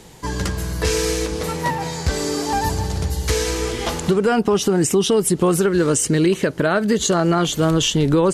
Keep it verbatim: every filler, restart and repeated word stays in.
Dobar dan, poštovani slušalci, pozdravlja vas Miliha Pravdić, a naš današnji gost